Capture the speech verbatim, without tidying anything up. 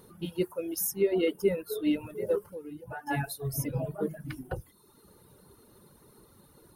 Iyi komisiyo yagenzuye muri raporo y'umugenzuzi mukuru